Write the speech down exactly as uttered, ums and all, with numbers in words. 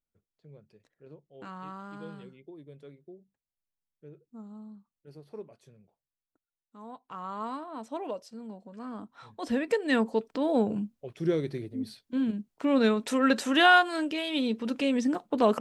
친구한테. 그래서 어 이, 이건 아, 여기고 이건 저기고 그래서, 아, 그래서 서로 맞추는 거. 어, 아, 서로 맞추는 거구나. 음. 어, 재밌겠네요, 그것도. 어 둘이 하기 되게 음, 재밌어. 음, 그러네요. 둘, 원래 둘이 하는 게임이, 보드게임이 생각보다